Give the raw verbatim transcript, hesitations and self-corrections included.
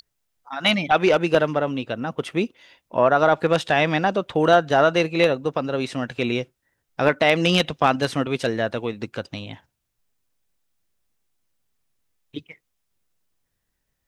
हाँ नहीं नहीं, अभी अभी गरम गरम नहीं करना कुछ भी। और अगर आपके पास टाइम है ना तो थोड़ा ज्यादा देर के लिए रख दो, पंद्रह बीस मिनट के लिए। अगर टाइम नहीं है तो पाँच दस मिनट भी चल जाता है, कोई दिक्कत नहीं है। ठीक है।